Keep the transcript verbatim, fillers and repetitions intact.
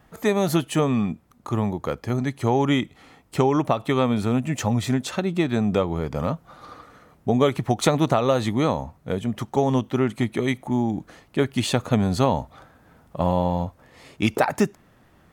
되면서 좀 그런 것 같아요. 근데 겨울이 겨울로 바뀌어가면서는 좀 정신을 차리게 된다고 해야 되나? 뭔가 이렇게 복장도 달라지고요. 예, 좀 두꺼운 옷들을 이렇게 껴입고 껴입기 시작하면서 어, 이 따뜻